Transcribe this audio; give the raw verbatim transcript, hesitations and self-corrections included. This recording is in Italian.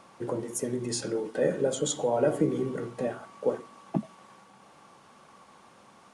Per condizioni di salute, la sua scuola finì in brutte acque.